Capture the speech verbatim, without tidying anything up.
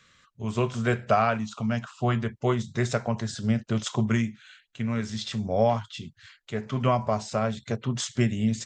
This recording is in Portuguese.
os outros detalhes, como é que foi depois desse acontecimento, eu descobri que não existe morte, que é tudo uma passagem, que é tudo experiência.